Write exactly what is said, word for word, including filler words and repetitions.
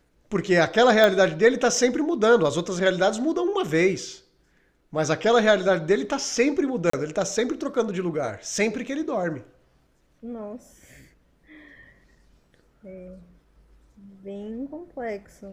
Porque aquela realidade dele está sempre mudando. As outras realidades mudam uma vez. Mas aquela realidade dele está sempre mudando. Ele está sempre trocando de lugar. Sempre que ele dorme. Nossa. É bem complexo.